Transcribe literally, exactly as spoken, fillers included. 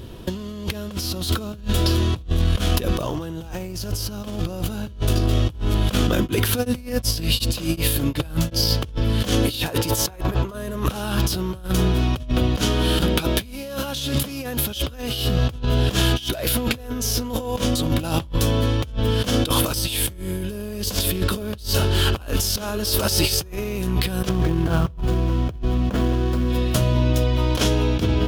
Ganz aus Gold, der Baum ein leiser Zauberwald. Mein Blick verliert sich tief im Glanz. Ich halte die Zeit mit meinem Atem an. Papier raschelt wie ein Versprechen, Schleifen glänzen rot und blau. Doch was ich fühle ist viel größer als alles, was ich sehen kann, genau.